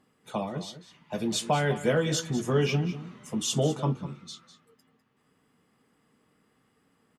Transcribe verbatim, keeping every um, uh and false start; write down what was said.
cars have inspired various conversion from small companies.